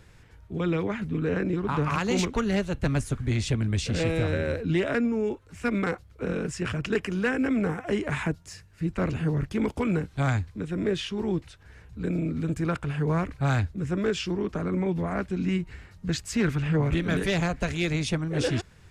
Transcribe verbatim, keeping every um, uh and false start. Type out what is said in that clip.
ولا وحده لأن يردها. علاش كل هذا التمسك بهشام المشيشي؟ آه لأنه ثم آه صيغات، لكن لا نمنع أي أحد في إطار الحوار كما قلنا. آه. ما ثماش شروط لانطلاق الحوار. آه. ما ثماش شروط على الموضوعات اللي باش تصير في الحوار بما فيها تغيير هشام المشيشي.